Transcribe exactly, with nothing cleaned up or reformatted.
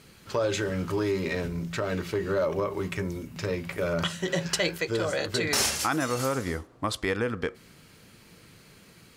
pleasure and glee in trying to figure out what we can take. Uh, take Victoria to. I never heard of you. Must be a little bit.